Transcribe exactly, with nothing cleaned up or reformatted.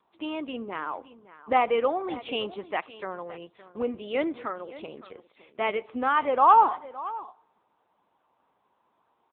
understanding now that it only changes externally when the internal changes, that it's not at all